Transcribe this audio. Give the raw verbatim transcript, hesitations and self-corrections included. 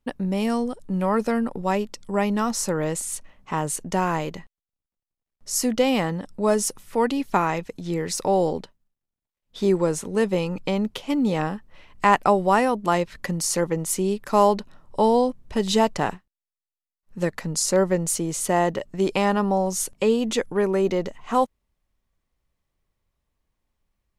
male northern white rhinoceros has died. Sudan was forty-five years old. He was living in Kenya at a wildlife conservancy called Ol Pejeta. The conservancy said the animal's age-related health